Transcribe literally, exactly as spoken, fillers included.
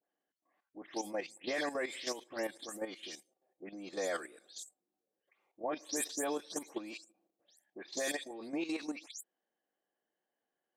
which will make generational transformation in these areas. Once this bill is complete, the Senate will immediately